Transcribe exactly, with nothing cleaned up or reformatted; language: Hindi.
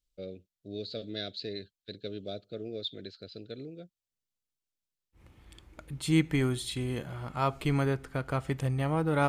अ, वो सब मैं आपसे फिर कभी बात करूंगा, उसमें डिस्कशन कर लूंगा। जी पीयूष जी, अ, आपकी मदद का काफ़ी धन्यवाद। और